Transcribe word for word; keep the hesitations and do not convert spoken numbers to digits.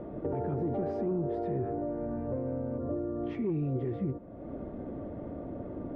because it just seems to change as you